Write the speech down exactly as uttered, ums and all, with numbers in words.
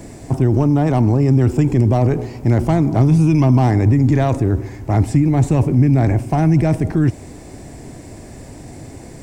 Out there one night, I'm laying there thinking about it, and I find, now this is in my mind, I didn't get out there, but I'm seeing myself at midnight. I finally got the courage